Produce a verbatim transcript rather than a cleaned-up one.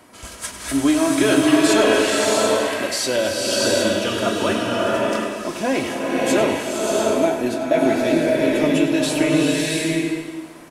And we are good. So, let's uh, junk out of the way. Okay, so that is everything that comes with this three D